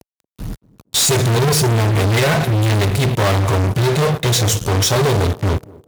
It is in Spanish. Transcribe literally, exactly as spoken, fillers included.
Se produce una pelea y el equipo al completo es expulsado del club.